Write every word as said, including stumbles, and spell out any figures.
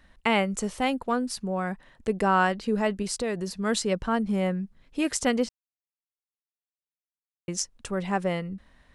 And to thank once more the God who had bestowed this mercy upon him, he extended his eyes toward heaven.